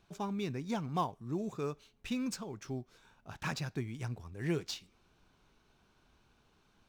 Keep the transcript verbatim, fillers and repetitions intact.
方面的样貌如何拼凑出、呃、大家对于央广的热情。